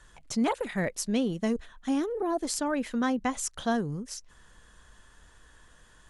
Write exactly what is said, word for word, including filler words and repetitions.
It never hurts me, though I am rather sorry for my best clothes.